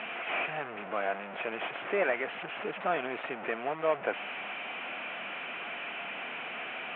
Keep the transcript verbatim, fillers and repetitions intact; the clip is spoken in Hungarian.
Semmi baja nincsen, és ez tényleg, ezt, ezt, ezt nagyon őszintén mondom, tehát